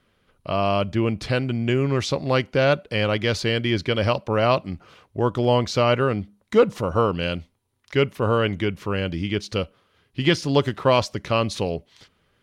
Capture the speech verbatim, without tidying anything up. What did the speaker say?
uh, doing ten to noon or something like that. And I guess Andy is going to help her out and work alongside her. And good for her, man. Good for her and good for Andy. He gets to he gets to look across the console